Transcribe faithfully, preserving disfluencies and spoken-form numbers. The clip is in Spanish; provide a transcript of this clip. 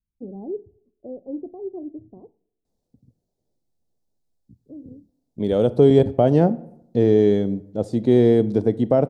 Eh, ¿En qué país ahorita estás? Ujú. Mira, ahora estoy en España, eh, así que desde aquí parto.